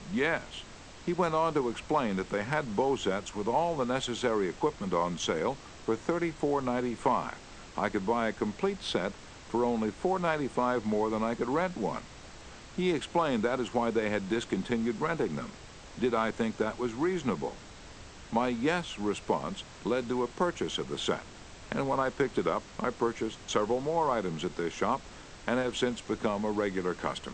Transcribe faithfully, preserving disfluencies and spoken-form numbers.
Yes. He went on to explain that they had bow sets with all the necessary equipment on sale for thirty-four ninety-five. I could buy a complete set for only four ninety-five more than I could rent one. He explained that is why they had discontinued renting them. Did I think that was reasonable? My yes response led to a purchase of the set, and when I picked it up, I purchased several more items at this shop and have since become a regular customer.